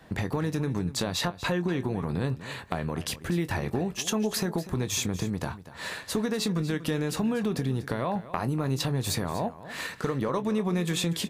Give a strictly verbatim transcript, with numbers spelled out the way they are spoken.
백 원이 드는 문자 샵 팔구일공으로는 말머리 키플리 달고 추천곡 세 곡 보내주시면 됩니다. 소개되신 분들께는 선물도 드리니까요. 많이 많이 참여해주세요. 그럼 여러분이 보내주신 키